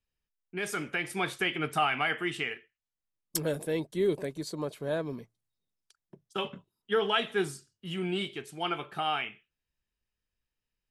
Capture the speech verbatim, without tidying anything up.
Nissim, thanks so much for taking the time. I appreciate it. Uh, thank you. Thank you so much for having me. So your life is unique. It's one of a kind.